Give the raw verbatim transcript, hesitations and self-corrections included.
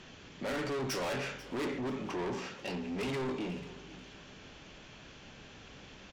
Marigold Drive, Redwood Grove and Mayo Inn.